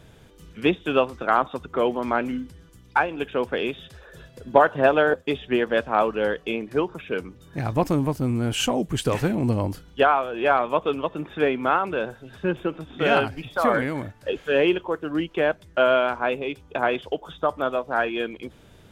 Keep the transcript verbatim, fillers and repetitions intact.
wisten dat het eraan zat te komen, maar nu eindelijk zover is. Bart Heller is weer wethouder in Hilversum. Ja, wat een, wat een soap is dat, hè, onderhand. Ja, ja wat, een, wat een twee maanden. Dat is ja, uh, bizar. Jongen, jongen. Even een hele korte recap. Uh, hij, heeft, hij is opgestapt nadat hij een